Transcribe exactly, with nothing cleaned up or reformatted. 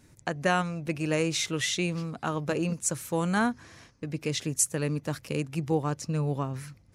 אדם בגילאי שלושים ארבעים צפונה, וביקש להצטלם איתך כי היית גיבורת נעוריו.